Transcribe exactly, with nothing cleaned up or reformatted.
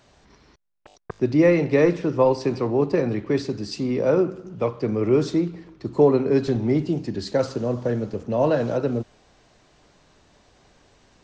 The D A engaged with Vaal Central Water and requested the C E O, Doctor Morusi, to call an urgent meeting to discuss the non-payment of NALA and other